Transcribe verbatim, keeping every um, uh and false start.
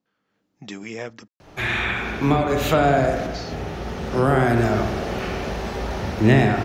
Do we have the modified Rhino now?